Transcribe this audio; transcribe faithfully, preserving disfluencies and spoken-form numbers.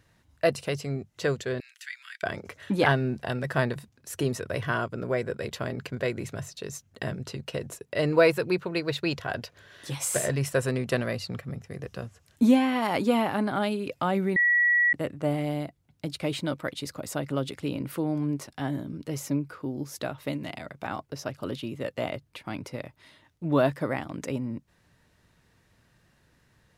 educating children through MyBank yeah. and, and the kind of schemes that they have and the way that they try and convey these messages um, to kids in ways that we probably wish we'd had. Yes. But at least there's a new generation coming through that does. Yeah, yeah. And I, I really that their educational approach is quite psychologically informed. Um, there's some cool stuff in there about the psychology that they're trying to work around in